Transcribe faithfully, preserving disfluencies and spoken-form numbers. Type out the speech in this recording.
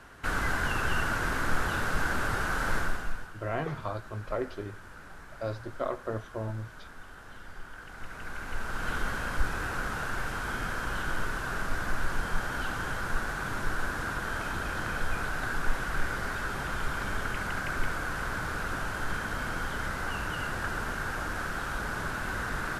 Brian held on tightly as the car performed.